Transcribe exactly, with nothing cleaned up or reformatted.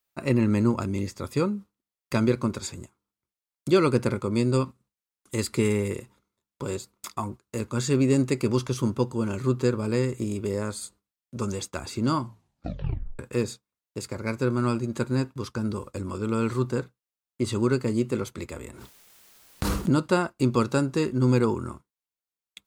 en el menú Administración, cambiar contraseña. Yo lo que te recomiendo es que, pues, aunque es evidente que busques un poco en el router, ¿vale? Y veas dónde está. Si no, es descargarte el manual de internet buscando el modelo del router y seguro que allí te lo explica bien. Nota importante número uno.